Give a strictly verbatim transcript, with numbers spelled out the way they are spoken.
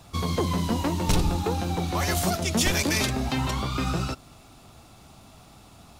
Are you fucking kidding me?